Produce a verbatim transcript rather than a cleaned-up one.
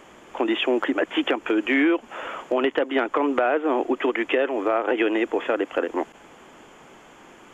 Conditions climatiques un peu dures, on établit un camp de base autour duquel on va rayonner pour faire des prélèvements.